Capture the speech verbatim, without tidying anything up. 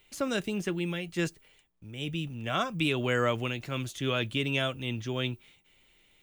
some of the things that we might just maybe not be aware of when it comes to uh, getting out and enjoying